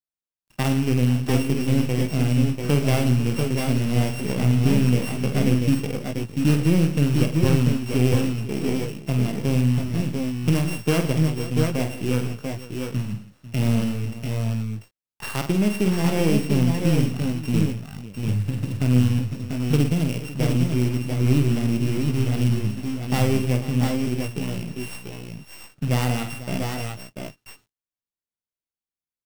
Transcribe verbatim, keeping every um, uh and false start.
I'm willing to communicate and providing the providing access and doing it for other people. You're doing things that bring joy and that bring, you know, joy that is craft and and happiness is not always guaranteed. I mean, but again, it's starting to believe that it is, that it is, I would recognize that aspect, that aspect.